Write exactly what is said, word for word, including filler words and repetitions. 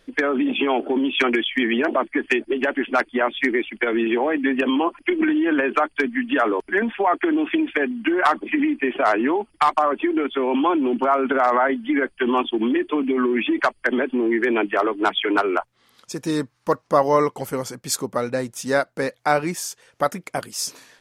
supervision, commission de suivi, hein, parce que c'est médiatrice là qui assure la supervision, et deuxièmement, publier les actes du dialogue. Une fois que nous finissons faire deux activités, ça y est, à partir de ce moment, nous prenons le travail directement sur méthodologie qui permet de nous arriver dans le dialogue national là. C'était porte-parole conférence épiscopale d'Haïti, Père Harris, Patrick Harris.